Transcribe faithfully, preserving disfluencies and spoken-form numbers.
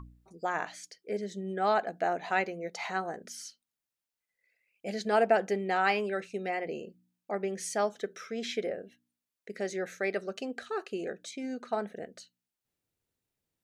last. It is not about hiding your talents. It is not about denying your humanity or being self-depreciative because you're afraid of looking cocky or too confident.